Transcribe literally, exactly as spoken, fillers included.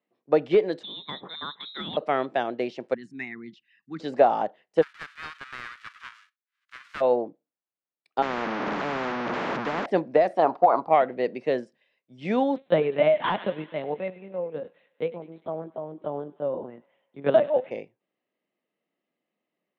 but getting a, a firm foundation for this marriage, which is God. To so um, that's a, that's an important part of it, because you say that, I could be saying, well, baby, you know that they're gonna be so and so and so and so, and you're like, okay.